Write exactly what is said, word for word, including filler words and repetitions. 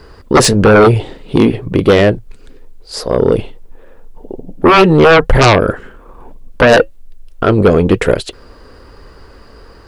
"Listen, Billy," he began slowly. "We're in your power, but I'm going to trust you."